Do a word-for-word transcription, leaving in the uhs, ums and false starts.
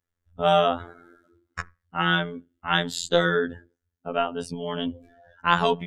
uh, I'm I'm stirred about this morning. I hope